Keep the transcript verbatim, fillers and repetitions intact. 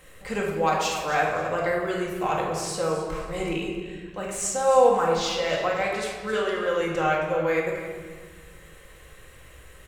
could have watched forever. Like, I really thought it was so pretty. Like, so my shit. Like, I just really, really dug the way that